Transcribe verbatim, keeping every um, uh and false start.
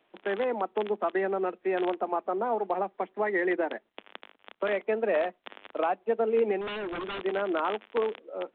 ಮತ್ತೊಂದು ಸಭೆಯನ್ನು ನಡೆಸಿ ಅನ್ನುವಂಥ ಮಾತನ್ನ ಅವರು ಬಹಳ ಸ್ಪಷ್ಟವಾಗಿ ಹೇಳಿದ್ದಾರೆ. ಸೊ ಯಾಕೆಂದ್ರೆ ರಾಜ್ಯದಲ್ಲಿ ನಿನ್ನೆ ಒಂದು ದಿನ ನಾಲ್ಕು